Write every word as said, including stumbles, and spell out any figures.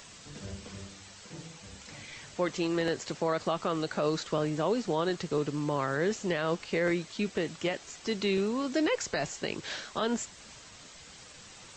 fourteen minutes to four o'clock on the coast. Well, he's always wanted to go to Mars. Now Carrie Cupid gets to do the next best thing. On